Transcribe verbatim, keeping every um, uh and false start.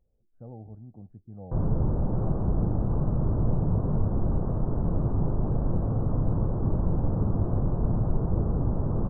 celou horní končetinou.